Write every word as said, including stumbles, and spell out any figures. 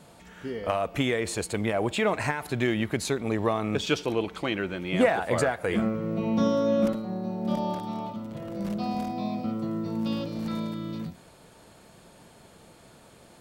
P A. Uh, P A system, yeah, which you don't have to do. You could certainly run. It's just a little cleaner than the amplifier. Yeah, exactly. Yeah.